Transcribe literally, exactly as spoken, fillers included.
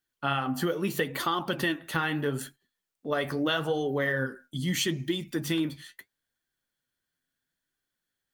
um, to at least a competent kind of like level where you should beat the teams.